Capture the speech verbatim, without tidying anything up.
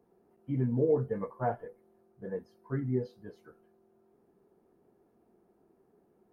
even more Democratic than its previous district.